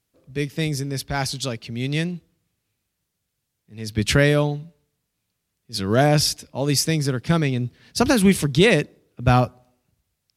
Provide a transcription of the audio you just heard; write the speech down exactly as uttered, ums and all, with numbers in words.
big things in this passage like communion and his betrayal, his arrest, all these things that are coming. And sometimes we forget about